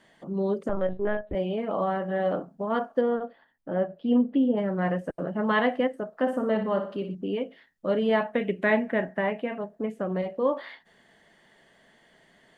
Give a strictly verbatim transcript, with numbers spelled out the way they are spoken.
मोल समझना चाहिए और अ, बहुत अ, कीमती है हमारा समय। हमारा क्या, सबका समय बहुत कीमती है। और ये आप पे डिपेंड करता है कि आप अपने समय को